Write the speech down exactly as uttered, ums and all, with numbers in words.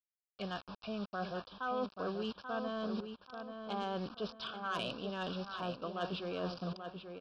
you're not paying for a hotel for weeks on end, and just time, you know, it just has the luxury of some luxury.